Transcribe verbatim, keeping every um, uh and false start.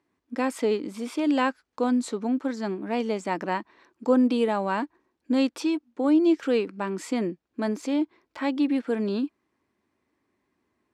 गासै जिसे लाख ग'न्ड सुबुंफोरजों रायज्लायजाग्रा ग'न्डि रावआ नैथि बयनिख्रुइ बांसिन मोनसे थागिबिफोरनि